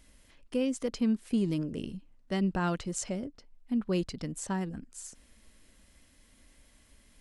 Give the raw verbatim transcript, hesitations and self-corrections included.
gazed at him feelingly, then bowed his head and waited in silence.